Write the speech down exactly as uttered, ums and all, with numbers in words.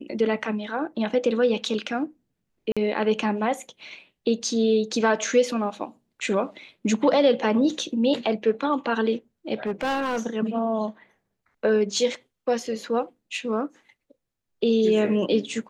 de la caméra et en fait, elle voit il y a quelqu'un euh, avec un masque et qui, qui va tuer son enfant, tu vois. Du coup, elle, elle panique, mais elle peut pas en parler. Elle peut pas vraiment euh, dire quoi que ce soit, tu vois. Et, euh, et du